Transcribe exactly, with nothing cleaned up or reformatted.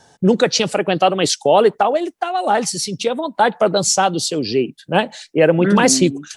nunca tinha frequentado uma escola e tal, ele estava lá, ele se sentia à vontade para dançar do seu jeito, né? E era muito uhum. mais rico.